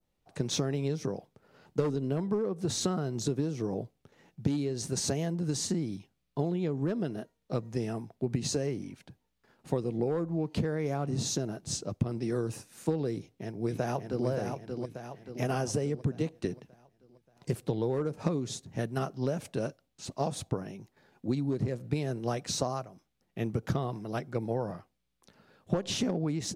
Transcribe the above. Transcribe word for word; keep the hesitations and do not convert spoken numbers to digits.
concerning Israel. Though the number of the sons of Israel be as the sand of the sea, only a remnant of them will be saved. For the Lord will carry out his sentence upon the earth fully and without, and delay. Without, delay. without delay. And Isaiah predicted, if the Lord of hosts had not left us offspring, we would have been like Sodom and become like Gomorrah. What shall we